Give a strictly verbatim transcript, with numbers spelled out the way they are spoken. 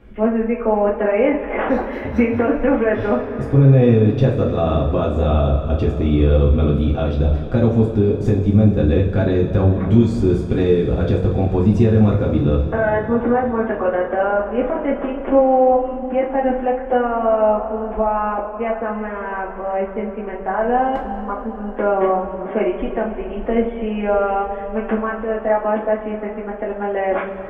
Poți să zic că o trăiesc din tot sufletul. Spune-ne ce a stat la baza acestei melodii Ajda. Care au fost sentimentele care te-au dus spre această compoziție remarcabilă? Îți mulțumesc mult încă o dată. E foarte simplu, piesa reflectă cumva viața mea sentimentală. Acum sunt fericită, împlinită și mi-am chemat treaba asta și sentimentele mele